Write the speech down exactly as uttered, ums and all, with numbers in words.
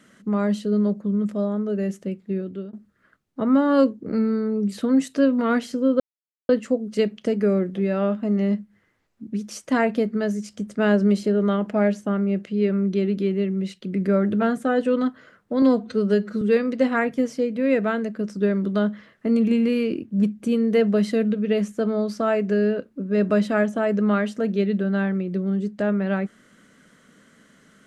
Marshall'ın okulunu falan da destekliyordu. Ama ım, sonuçta Marshall'ı da çok cepte gördü ya. Hani hiç terk etmez, hiç gitmezmiş ya da ne yaparsam yapayım geri gelirmiş gibi gördü. Ben sadece ona o noktada kızıyorum. Bir de herkes şey diyor ya, ben de katılıyorum buna. Hani Lily gittiğinde başarılı bir ressam olsaydı ve başarsaydı Marshall'a geri döner miydi? Bunu cidden merak